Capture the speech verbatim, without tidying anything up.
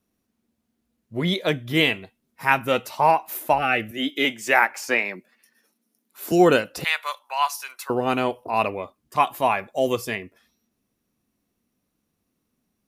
We again have the top five the exact same. Florida, Tampa, Boston, Toronto, Ottawa. Top five, all the same.